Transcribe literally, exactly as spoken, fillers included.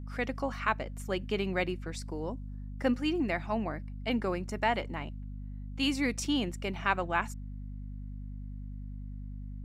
critical habits like getting ready for school, completing their homework, and going to bed at night. These routines can have a lasting